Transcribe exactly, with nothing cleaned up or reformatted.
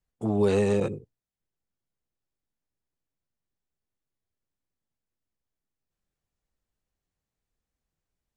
و